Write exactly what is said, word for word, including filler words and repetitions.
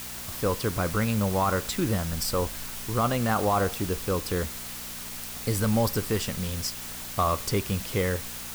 filter by bringing the water to them. And so running that water through the filter is the most efficient means of taking care